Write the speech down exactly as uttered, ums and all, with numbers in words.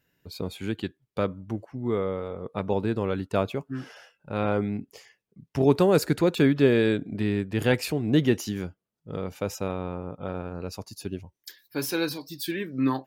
C'est un sujet qui est pas beaucoup euh, abordé dans la littérature. Mmh. Euh, pour autant, est-ce que toi, tu as eu des, des, des réactions négatives euh, face à, à la sortie de ce livre ? Face à la sortie de ce livre, non.